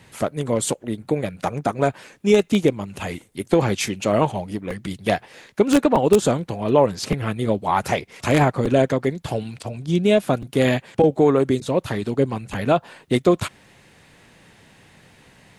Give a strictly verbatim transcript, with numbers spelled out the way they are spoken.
罰呢個熟練工人等等咧，呢一啲嘅問題亦都係存在喺行業裏邊嘅。咁所以今日我都想同阿 Lawrence 傾下呢個話題，睇下佢咧究竟同唔同意呢一份嘅報告裏邊所提到嘅問題啦，亦都